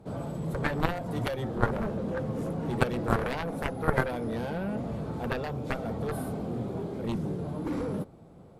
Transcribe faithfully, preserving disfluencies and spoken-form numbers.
Sebanyak tiga ribu orang. tiga ribu orang, satu orangnya adalah empat ratus ribu.